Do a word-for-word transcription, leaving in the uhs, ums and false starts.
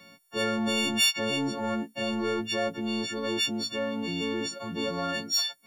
There may be strange weather deviations during the use of the Alliance.